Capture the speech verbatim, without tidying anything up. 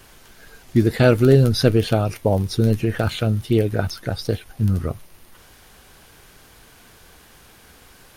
Bydd y cerflun yn sefyll ar bont yn edrych allan tuag at Gastell Penfro.